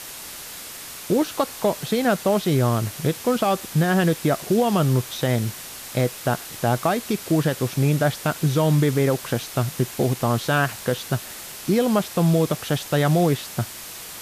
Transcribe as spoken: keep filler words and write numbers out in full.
Uskotko sinä tosiaan, nyt kun sä oot nähnyt ja huomannut sen, että tämä kaikki kusetus niin tästä zombiviruksesta, nyt puhutaan sähköstä, ilmastonmuutoksesta ja muista,